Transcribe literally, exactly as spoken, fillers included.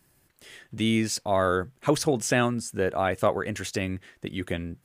These are household sounds that I thought were interesting that you can